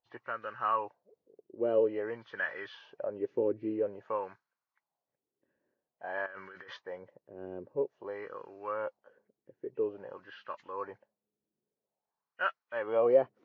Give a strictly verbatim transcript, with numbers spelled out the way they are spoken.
depend on how well your internet is on your four G on your phone. Um, with this thing, um, hopefully it'll work. If it doesn't, it'll just stop loading. Oh, there we go. Yeah,